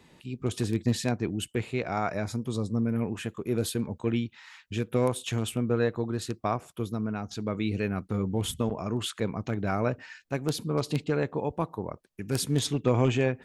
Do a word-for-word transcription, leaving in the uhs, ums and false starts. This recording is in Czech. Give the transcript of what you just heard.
prostě zvykneš si na ty úspěchy a já jsem to zaznamenal už jako i ve svém okolí, že to, z čeho jsme byli jako kdysi pav, to znamená třeba výhry nad Bosnou a Ruskem a tak dále, tak jsme vlastně chtěli jako opakovat. Ve smyslu toho, že